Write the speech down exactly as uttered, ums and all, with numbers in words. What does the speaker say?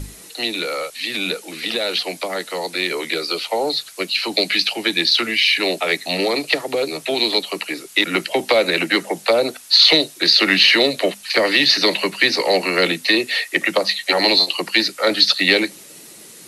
mille villes ou villages sont pas raccordés au gaz de France. Donc il faut qu'on puisse trouver des solutions avec moins de carbone pour nos entreprises. Et le propane et le biopropane sont les solutions pour faire vivre ces entreprises en ruralité et plus particulièrement nos entreprises industrielles.